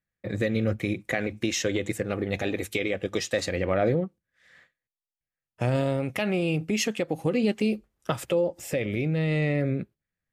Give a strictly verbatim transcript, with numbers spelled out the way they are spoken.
Δεν είναι ότι κάνει πίσω γιατί θέλει να βρει μια καλύτερη ευκαιρία το είκοσι τέσσερα, για παράδειγμα. Ε, κάνει πίσω και αποχωρεί γιατί αυτό θέλει. Είναι